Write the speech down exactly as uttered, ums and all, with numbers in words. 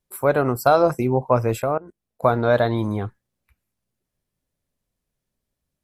Fueron usados dibujos de John cuando era niño.